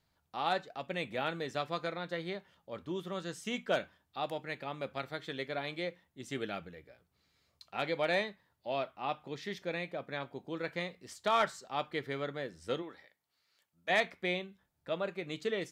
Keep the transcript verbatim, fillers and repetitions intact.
آج اپنے گیان میں اضافہ کرنا چاہیے اور دوسروں سے سیکھ کر آپ اپنے کام میں پرفیکشن لے کر آئیں گے, اسی میں لابھ ملے گا. آگے بڑھیں اور آپ کوشش کریں کہ اپنے آپ کو کول رکھیں. اسٹارٹس آپ کے فیور میں ضرور ہے. بیک پین, کمر کے نچلے